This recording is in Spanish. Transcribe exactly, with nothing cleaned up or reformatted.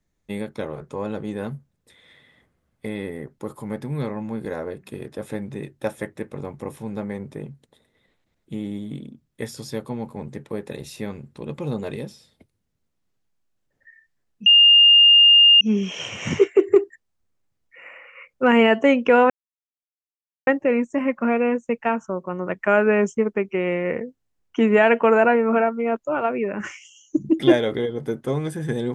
amiga, claro, de toda la vida, eh, pues comete un error muy grave que te afecte, te afecte, perdón, profundamente y esto sea como que un tipo de traición, ¿tú lo perdonarías? Imagínate en qué momento viniste a escoger ese caso cuando te acabas de decirte que quisiera recordar a mi mejor amiga toda la vida. Claro, creo que te todo en ese escenario